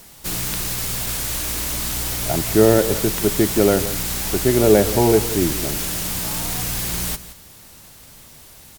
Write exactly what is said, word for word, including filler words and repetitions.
I'm sure at this particular, particularly holy season,